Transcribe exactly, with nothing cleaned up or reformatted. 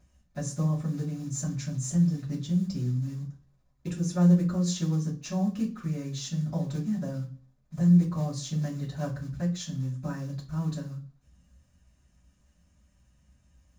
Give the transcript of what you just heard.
as though from living in some transcendently genteel mood. It was rather because she was a chalky creation altogether than because she mended her complexion with violet powder.